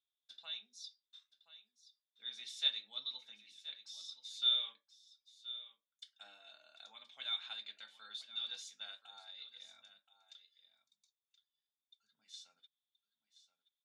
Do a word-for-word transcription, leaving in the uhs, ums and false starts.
planes, planes. There is a setting, one little thing you need to fix. So, so uh, I want to point out how to get there first. Notice that I am. Look at my son.